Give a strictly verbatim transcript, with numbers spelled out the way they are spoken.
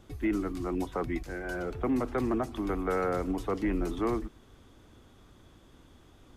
المصابين. ثم تم نقل المصابين الزوز